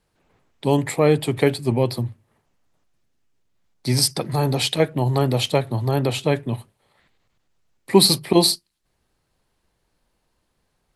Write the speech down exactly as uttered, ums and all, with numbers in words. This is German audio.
Don't try to catch the bottom. Dieses, nein, das steigt noch, nein, das steigt noch, nein, das steigt noch. Plus ist Plus.